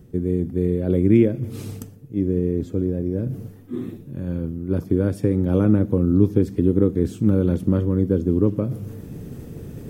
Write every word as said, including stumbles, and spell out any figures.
de, de alegría y de solidaridad. Eh, la ciudad se engalana con luces que yo creo que es una de las más bonitas de Europa.